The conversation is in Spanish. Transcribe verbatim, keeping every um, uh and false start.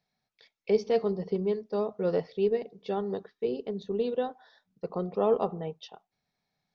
Este acontecimiento lo describe John McPhee en su libro "The Control of Nature".